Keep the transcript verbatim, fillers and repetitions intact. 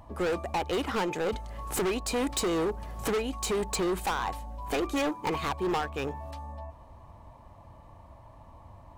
group at eight hundred, three two two, three two two five. Thank you and happy marking.